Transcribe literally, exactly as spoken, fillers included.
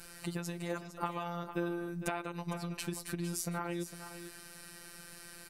ich ja sehr gern, aber äh, da dann nochmal so ein Twist für dieses Szenario